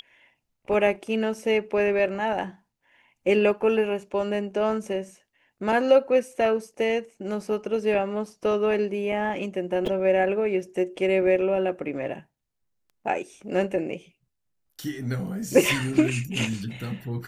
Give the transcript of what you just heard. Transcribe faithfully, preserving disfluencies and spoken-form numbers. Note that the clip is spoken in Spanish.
Por aquí no se puede ver nada. El loco le responde entonces, más loco está usted, nosotros llevamos todo el día intentando ver algo y usted quiere verlo a la primera. Ay, no entendí. ¿Qué? No, ese sí no lo entendí yo tampoco.